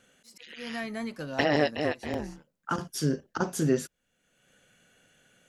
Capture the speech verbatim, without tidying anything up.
してくれない何かがあったような気がします。圧、圧です。